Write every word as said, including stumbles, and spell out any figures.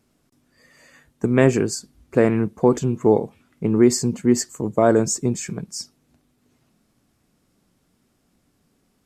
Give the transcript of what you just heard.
The measures play an important role in recent risk for violence instruments.